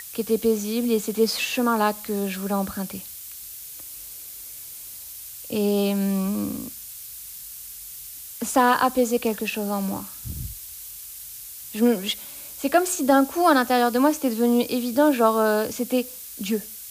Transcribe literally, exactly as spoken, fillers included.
qui était paisible et c'était ce chemin-là que je voulais emprunter. Et hum, ça a apaisé quelque chose en moi. Je, je, c'est comme si d'un coup, à l'intérieur de moi, c'était devenu évident, genre, euh, c'était Dieu.